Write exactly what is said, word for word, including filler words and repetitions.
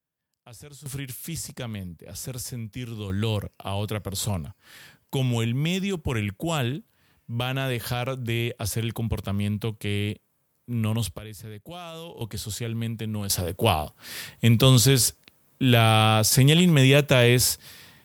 hacer sufrir físicamente, hacer sentir dolor a otra persona, como el medio por el cual van a dejar de hacer el comportamiento que no nos parece adecuado o que socialmente no es adecuado. Entonces, la señal inmediata es